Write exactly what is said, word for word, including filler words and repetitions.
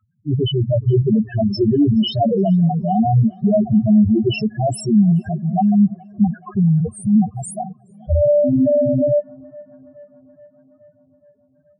متشکل شده تجربه بیشتر علم‌آوران یا کمپانی‌های شکستی می‌خواهند محکوم به خونه هستند.